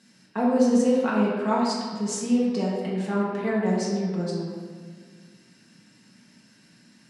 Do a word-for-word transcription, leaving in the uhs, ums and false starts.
I was as if I had crossed the sea of death and found paradise in your bosom.